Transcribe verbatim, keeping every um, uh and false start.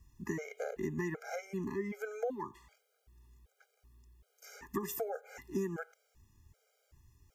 They, uh, it made him pay him even more. Verse four, in